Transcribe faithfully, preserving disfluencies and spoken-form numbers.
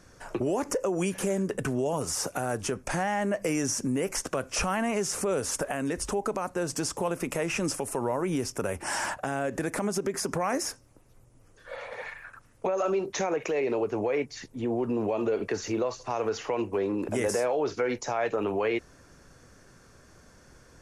What a weekend it was. Uh, Japan is next, but China is first. And let's talk about those disqualifications for Ferrari yesterday. Uh, did it come as a big surprise? Well, I mean, Charles Leclerc, you know, with the weight, you wouldn't wonder, because he lost part of his front wing. Yes. They're always very tight on the weight.